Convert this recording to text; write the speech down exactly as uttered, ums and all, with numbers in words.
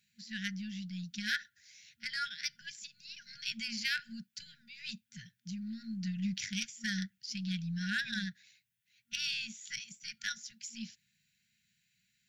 sur Radio Judaïka. Alors, à Goscinny, on est déjà au tome huit du Monde de Lucrèce chez Gallimard. Et c'est, c'est un succès